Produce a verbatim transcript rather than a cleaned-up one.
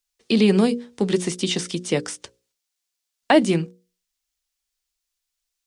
или иной публицистический текст. один.